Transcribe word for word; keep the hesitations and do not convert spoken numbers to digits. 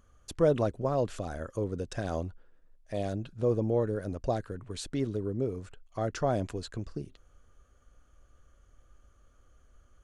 spread like wildfire over the town, and, though the mortar and the placard were speedily removed, our triumph was complete.